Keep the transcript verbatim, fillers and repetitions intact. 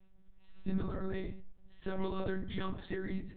Similarly, several other Jump series